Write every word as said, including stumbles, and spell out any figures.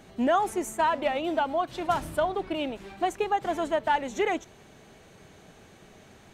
Não se sabe ainda a motivação do crime, mas quem vai trazer os detalhes direitinho